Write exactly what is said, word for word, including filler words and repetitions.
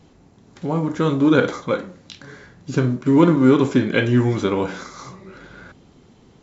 Why would you want to do that like you can you won't be able to fit in any rooms at all